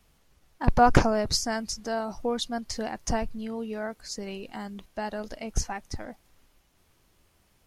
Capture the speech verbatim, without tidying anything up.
Apocalypse sent the Horsemen to attack New York City and battle the X-Factor.